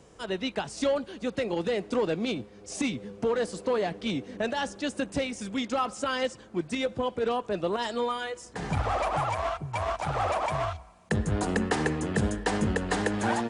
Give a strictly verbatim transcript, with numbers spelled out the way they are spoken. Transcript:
dedicación yo tengo dentro de mí, sí, por eso estoy aquí. And that's just a taste as we drop science with Dia Pump It Up and the Latin Alliance.